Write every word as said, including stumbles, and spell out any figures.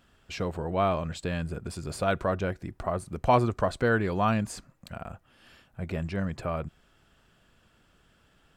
the show for a while understands that this is a side project, the, pos- the Positive Prosperity Alliance. Uh, again, Jeremy Todd.